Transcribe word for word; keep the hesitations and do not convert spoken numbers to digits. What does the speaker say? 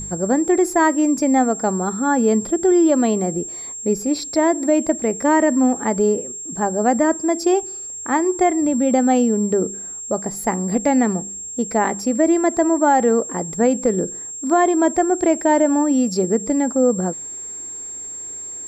భగవంతుడు సాగించిన ఒక మహాయంత్రతుల్యమైనది. విశిష్టాద్వైత ప్రకారము అదే భగవదాత్మచే అంతర్నిబిడమై ఉండు ఒక సంఘటనము. ఇక చివరి మతము వారు అద్వైతులు. వారి మతము ప్రకారము ఈ జగత్తునకు భగ